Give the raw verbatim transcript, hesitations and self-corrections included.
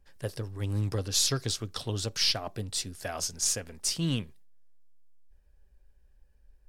that the Ringling Brothers Circus would close up shop in two thousand seventeen.